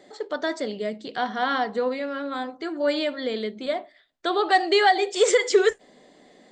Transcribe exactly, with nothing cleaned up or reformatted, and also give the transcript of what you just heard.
उसे पता चल गया कि आहा जो भी मैं मांगती हूँ वही अब ले लेती है, तो वो गंदी वाली चीजें चूज